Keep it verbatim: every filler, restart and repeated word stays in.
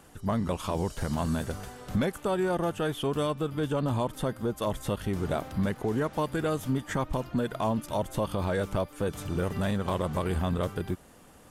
Ման գլխավոր թեմաները։ Մեկ տարի առաջ այս օրը Ադրբեջանը հարձակվեց Արցախի վրա։ Մեկօրյա պատերազմից շաբաթներ անց Արցախը հայաթափվեց Լեռնային Ղարաբաղի Հանրապետություն։